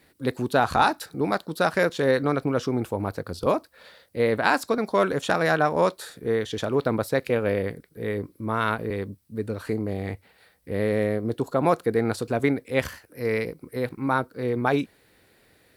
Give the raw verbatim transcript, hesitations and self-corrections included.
לקבוצה אחת, לעומת קבוצה אחרת שלא נתנו לה שום אינפורמציה כזאת, ואז קודם כל אפשר היה להראות, ששאלו אותם בסקר מה בדרכים מתוחכמות, כדי לנסות להבין איך, מה, מהי